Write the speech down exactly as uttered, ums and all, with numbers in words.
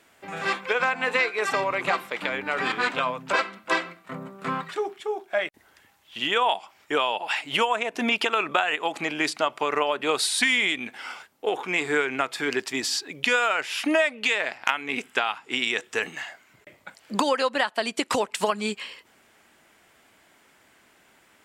Vid Vännetegen står en kaffekö när du är klar. Tjo, tjo, hej. Ja, ja, jag heter Mikael Ullberg och ni lyssnar på Radio Syn. Och ni hör naturligtvis görsnägge Anita i etern. Går det att berätta lite kort vad ni